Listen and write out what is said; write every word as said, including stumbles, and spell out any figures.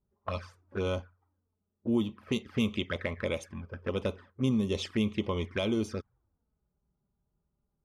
azt úgy fényképeken keresztül mutatja be. Tehát minden egyes fénykép, amit lelősz,